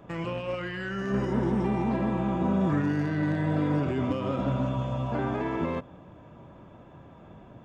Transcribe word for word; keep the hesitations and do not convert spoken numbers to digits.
Are you really mine?